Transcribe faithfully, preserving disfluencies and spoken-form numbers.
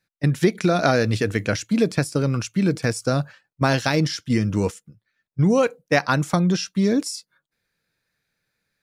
Entwickler, äh, nicht Entwickler, Spieletesterinnen und Spieletester mal reinspielen durften. Nur der Anfang des Spiels